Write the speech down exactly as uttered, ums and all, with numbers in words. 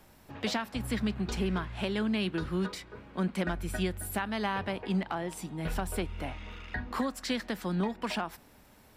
beschäftigt sich mit dem Thema Hello Neighborhood und thematisiert das Zusammenleben in all seinen Facetten. Kurzgeschichten von Nachbarschaft